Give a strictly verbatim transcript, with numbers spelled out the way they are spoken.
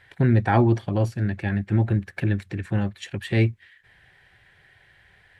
تكون متعود خلاص إنك يعني أنت ممكن تتكلم في التليفون أو تشرب شاي.